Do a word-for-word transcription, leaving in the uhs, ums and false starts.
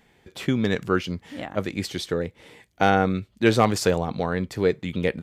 two minute version yeah. of the Easter story. Um, there's obviously a lot more into it. You can get